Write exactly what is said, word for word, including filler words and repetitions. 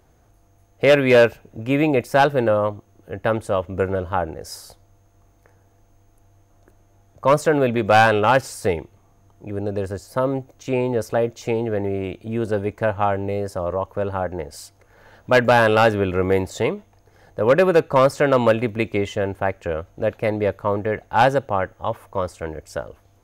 Here we are giving itself in, a, in terms of Brinell hardness. Constant will be by and large same, even though there is a some change, a slight change when we use a Wicker hardness or Rockwell hardness, but by and large will remain same. The whatever the constant of multiplication factor, that can be accounted as a part of constant itself.